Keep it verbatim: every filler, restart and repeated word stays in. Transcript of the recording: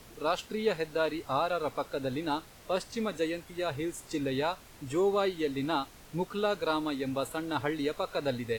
ರಾಷ್ಟ್ರೀಯ ಹೆದ್ದಾರಿ ಆರರ ಪಕ್ಕದಲ್ಲಿನ ಪಶ್ಚಿಮ ಜಯಂತಿಯಾ ಹಿಲ್ಸ್ ಜಿಲ್ಲೆಯ ಜೋವಾಯಿಯಲ್ಲಿನ ಮುಖ್ಲಾ ಗ್ರಾಮ ಎಂಬ ಸಣ್ಣ ಹಳ್ಳಿಯ ಪಕ್ಕದಲ್ಲಿದೆ.